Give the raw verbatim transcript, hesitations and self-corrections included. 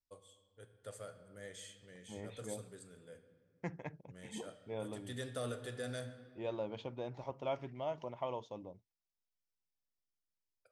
خلاص اتفقنا، ماشي ماشي، ماشي يلا. هتخسر بإذن الله. ماشي. يلا بينا. هتبتدي انت ولا ابتدي انا؟ يلا يا باشا ابدأ انت، حط لاعب في دماغك وانا احاول اوصل له.